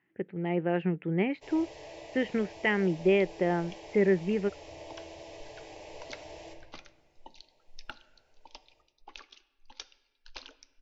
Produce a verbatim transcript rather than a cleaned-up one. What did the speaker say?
като най-важното нещо. Всъщност там идеята се развива.